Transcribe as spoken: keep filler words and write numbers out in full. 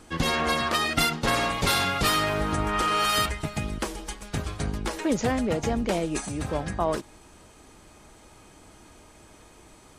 歡迎收聽 Melody 嘅粵語廣播。